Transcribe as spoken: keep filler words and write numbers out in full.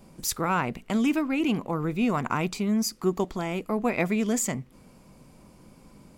subscribe, and leave a rating or review on iTunes, Google Play, or wherever you listen.